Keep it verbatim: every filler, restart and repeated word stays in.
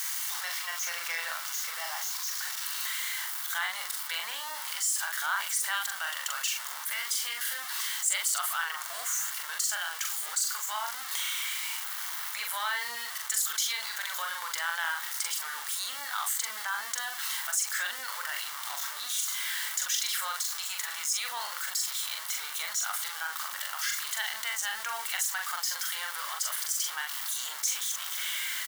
mehr finanzielle Gelder, um dies gewährleisten zu können. Raine Benning ist Agrarexpertin bei der Deutschen Umwelthilfe, selbst auf einem Hof im Münsterland groß geworden. Wir wollen diskutieren über die Rolle moderner Technologien auf dem Lande, was sie können oder eben auch nicht. Zum Stichwort Digitalisierung und künstliche Intelligenz auf dem Land kommen wir dann noch später in der Sendung. Erstmal konzentrieren wir uns auf das Thema Gentechnik.